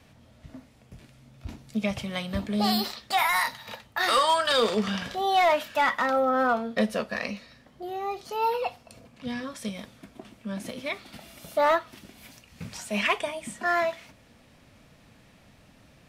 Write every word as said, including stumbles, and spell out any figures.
You got your Lena blue? Oh no! Here's the alarm. It's okay. You see it? Yeah, I'll see it. You want to sit here? Yeah. Say hi, guys. Hi.